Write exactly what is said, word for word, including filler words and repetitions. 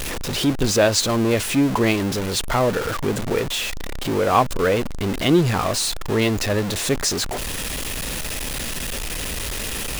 that he possessed only a few grains of his powder, with which he would operate in any house where he intended to fix his coin.